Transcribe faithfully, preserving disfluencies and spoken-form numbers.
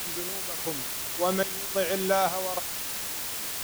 ذنوبكم ومن يطع الله ورسوله